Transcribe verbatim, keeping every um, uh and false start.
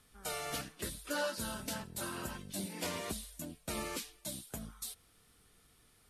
It blows on that podcast.